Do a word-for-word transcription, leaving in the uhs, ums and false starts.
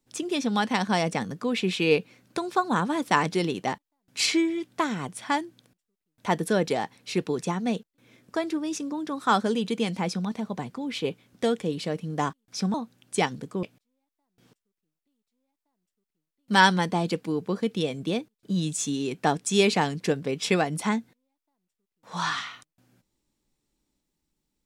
今天熊猫太后要讲的故事是《东方娃娃》杂志里的《吃大餐》，它的作者是卜佳妹。关注微信公众号和荔枝电台熊猫太后摆故事，都可以收听到熊猫讲的故事。妈妈带着补补和点点一起到街上准备吃晚餐。哇，